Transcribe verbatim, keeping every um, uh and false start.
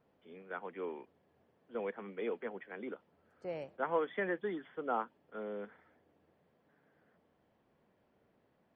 行，然后就认为他们没有辩护权利了。对。然后现在这一次呢，嗯、呃，